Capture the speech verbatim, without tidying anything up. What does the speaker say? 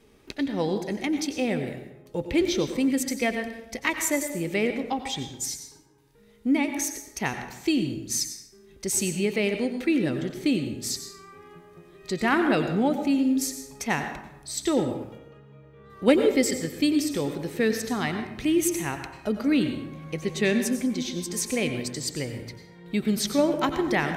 and hold an empty area, or pinch your fingers together to access the available options. Next, tap Themes to see the available preloaded themes. To download more themes, tap Store. When you visit the theme store for the first time, please tap Agree if the terms and conditions disclaimer is displayed. You can scroll up and down